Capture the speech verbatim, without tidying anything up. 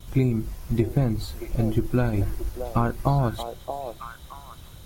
Claim, defense, and reply are asked.